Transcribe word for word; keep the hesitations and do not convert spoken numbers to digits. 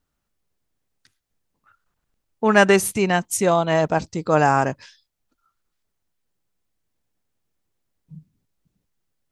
Una destinazione particolare.